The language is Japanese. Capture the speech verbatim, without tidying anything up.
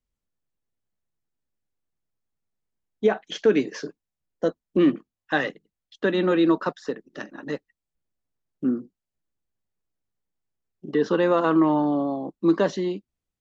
いや、一人です。た、うん。はい。一人乗りのカプセルみたいなね。うん。で、それは、あの、昔、